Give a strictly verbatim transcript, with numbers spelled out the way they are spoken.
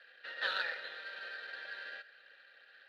Stars.